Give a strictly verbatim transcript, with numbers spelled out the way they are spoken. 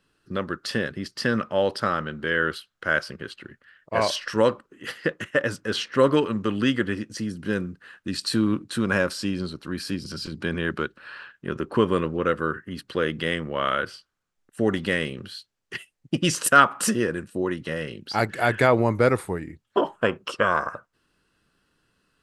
number ten. He's ten all time in Bears passing history. As, oh. strugg- as, as struggled and beleaguered as he's been these two two and a half seasons or three seasons since he's been here, but you know the equivalent of whatever he's played game wise, forty games. He's top ten in forty games. I I got one better for you. Oh my God!